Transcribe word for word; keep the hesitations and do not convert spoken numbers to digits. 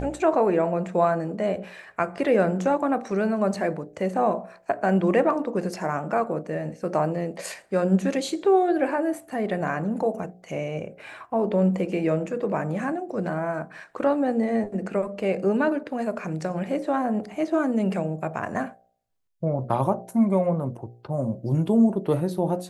춤추러 가고 이런 건 좋아하는데 악기를 연주하거나 부르는 건 잘 못해서 사- 난 노래방도 그래서 잘 안 가거든. 그래서 나는 연주를 시도를 하는 스타일은 아닌 것 같아. 어, 넌 되게 연주도 많이 하는구나. 그러면은 그렇게 음악을 통해서 감정을 해소한, 해소하는 경우가 많아? 어, 나 같은 경우는 보통 운동으로도 해소하지만